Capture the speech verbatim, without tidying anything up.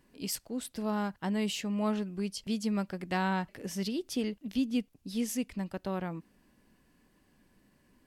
Искусство, оно еще может быть, видимо, когда зритель видит язык, на котором